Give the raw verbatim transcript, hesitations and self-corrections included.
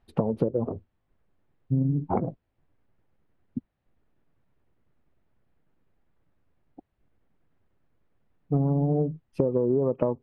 चलो। हम्म, हाँ, चलो ये बताओ,